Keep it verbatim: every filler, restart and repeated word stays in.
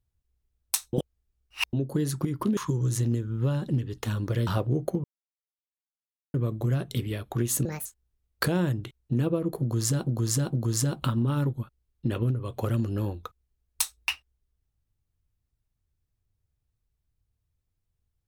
omu kwezi kwa ikumi ebishuubuzi nibiba nibitambura ahabw'okuba nibagura ebya Krismasi kandi n'abarikuguza guza guza amarwa nabo nibakora munonga.